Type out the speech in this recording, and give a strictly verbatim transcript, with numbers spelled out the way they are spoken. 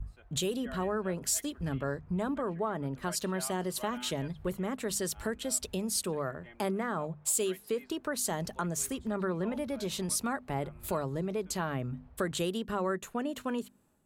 J D Power ranks Sleep Number number one in customer satisfaction with mattresses purchased in-store. And now, save fifty percent on the Sleep Number Limited Edition Smart Bed for a limited time. For J D Power twenty twenty-three